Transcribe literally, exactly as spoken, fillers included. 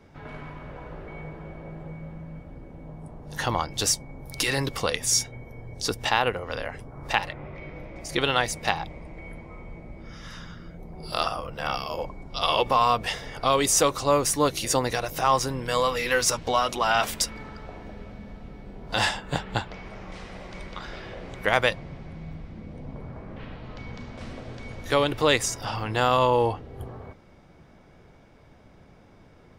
Come on, just get into place. Let's just pat it over there. Pat it. Let's give it a nice pat. Oh no. Oh, Bob. Oh, he's so close. Look, he's only got a thousand milliliters of blood left. Grab it. Go into place. Oh no.